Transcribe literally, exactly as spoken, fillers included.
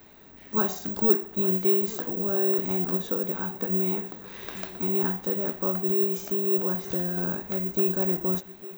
what's good in this world and also the aftermath, and then after that probably see what's the everything gonna go